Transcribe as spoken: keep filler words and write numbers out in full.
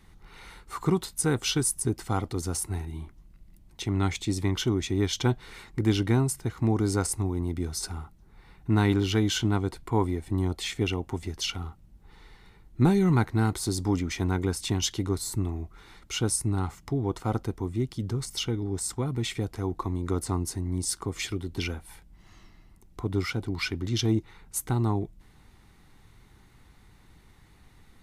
Wkrótce wszyscy twardo zasnęli. Ciemności zwiększyły się jeszcze, gdyż gęste chmury zasnuły niebiosa. Najlżejszy nawet powiew nie odświeżał powietrza. Major McNabbs zbudził się nagle z ciężkiego snu. Przez na wpół otwarte powieki dostrzegł słabe światełko migocące nisko wśród drzew. Podszedłszy bliżej, stanął